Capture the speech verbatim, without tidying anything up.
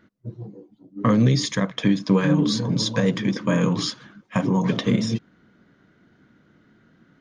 Only strap-toothed whales and spade-toothed whales have longer teeth.